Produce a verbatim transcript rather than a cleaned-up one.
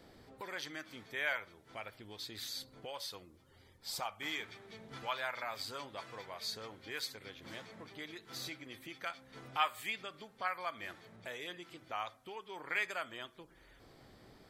O regimento interno, para que vocês possam saber qual é a razão da aprovação deste regimento, porque ele significa a vida do parlamento. É ele que dá todo o regramento